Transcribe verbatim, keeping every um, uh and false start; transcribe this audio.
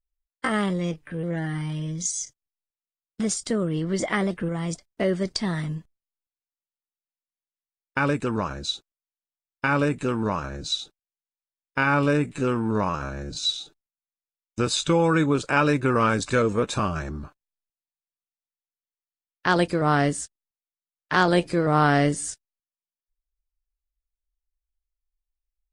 Allegorize. The story was allegorized over time. Allegorize. Allegorize. Allegorize. The story was allegorized over time. Allegorize. Allegorize.